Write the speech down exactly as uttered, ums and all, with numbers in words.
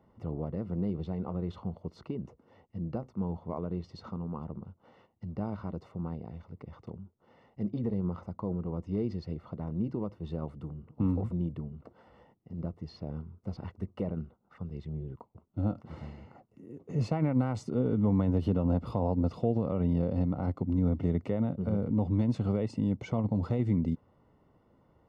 whatever. Nee, we zijn allereerst gewoon Gods kind. En dat mogen we allereerst eens gaan omarmen. En daar gaat het voor mij eigenlijk echt om. En iedereen mag daar komen door wat Jezus heeft gedaan. Niet door wat we zelf doen of, mm. of niet doen. En dat is, uh, dat is eigenlijk de kern van deze musical. Ja. Zijn er naast uh, het moment dat je dan hebt gehad met God, waarin je hem eigenlijk opnieuw hebt leren kennen, mm-hmm. uh, nog mensen geweest in je persoonlijke omgeving die